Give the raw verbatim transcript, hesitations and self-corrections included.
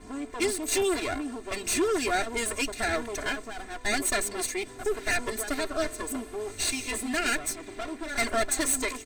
is Julia, and Julia is a character on Sesame Street who happens to have autism. She is not an autistic